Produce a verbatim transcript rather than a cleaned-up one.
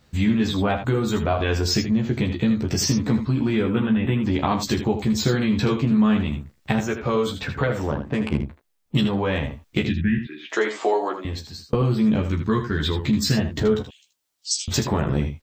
viewed as W A P goes about as a significant impetus in completely eliminating the obstacle concerning token mining, as opposed to prevalent thinking. In a way, it advances straightforwardness disposing of the brokers or consent totally. Subsequently,